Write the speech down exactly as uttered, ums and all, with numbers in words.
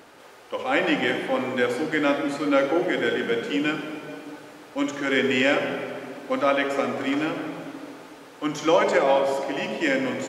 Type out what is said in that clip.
Doch einige von der sogenannten Synagoge der Libertiner und Kyrenäer und Alexandriner und Leute aus Kilikien und